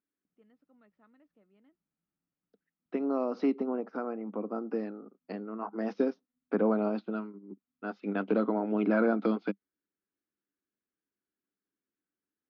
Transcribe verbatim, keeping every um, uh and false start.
¿Tienes como exámenes que vienen? Tengo, sí, tengo un examen importante en, en unos meses, pero bueno, es una, una asignatura como muy larga, entonces